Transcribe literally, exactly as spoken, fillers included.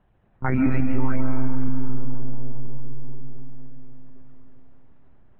Are you enjoying?